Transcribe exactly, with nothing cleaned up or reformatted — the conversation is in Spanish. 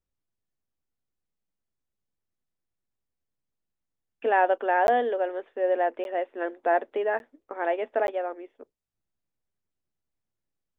Claro, claro, el lugar más frío de la Tierra es la Antártida. Ojalá yo estar allá ahora mismo.